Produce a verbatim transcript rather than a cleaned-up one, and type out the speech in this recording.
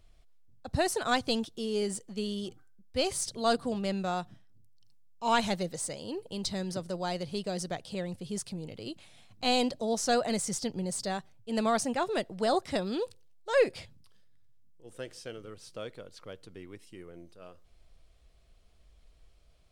A person I think is the best local member I have ever seen in terms of the way that he goes about caring for his community, and also an assistant minister in the Morrison government. Welcome, Luke. Well, thanks, Senator Stoker. It's great to be with you. And uh,